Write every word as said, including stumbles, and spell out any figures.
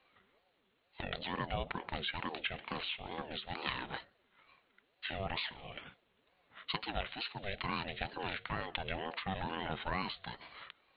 Devo dire proprio il pensiero di certa sua mi svegliava. Che ora sole. Sentivo il fischio dei treni che avevano spento di un uccellone nella foresta.